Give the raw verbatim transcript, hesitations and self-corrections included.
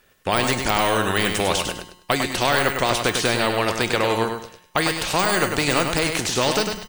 Finding power and reinforcement. Are you tired of prospects saying, I want to think it over? Are you tired of being an unpaid consultant?